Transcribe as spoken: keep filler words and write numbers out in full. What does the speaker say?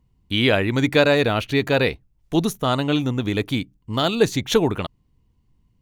ഈ അഴിമതിക്കാരായ രാഷ്ട്രീയക്കാരെ പൊതുസ്ഥാനങ്ങളിൽ നിന്ന് വിലക്കി നല്ല ശിക്ഷ കൊടുക്കണം.